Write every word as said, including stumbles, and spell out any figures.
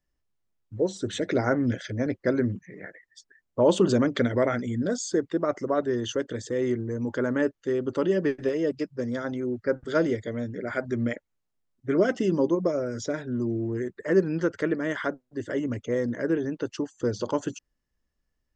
بص، بشكل عام خلينا نتكلم يعني. التواصل زمان كان عبارة عن إيه؟ الناس بتبعت لبعض شوية رسائل، مكالمات بطريقة بدائية جدا يعني، وكانت غالية كمان إلى حد ما. دلوقتي الموضوع بقى سهل، وقادر إن أنت تكلم أي حد في أي مكان، قادر إن أنت تشوف ثقافة